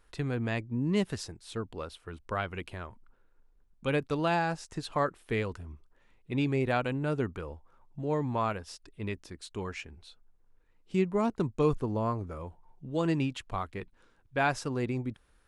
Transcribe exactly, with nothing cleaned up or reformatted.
Tim a magnificent surplus for his private account. But at the last his heart failed him, and he made out another bill, more modest in its extortions. He had brought them both along, though, one in each pocket, vacillating between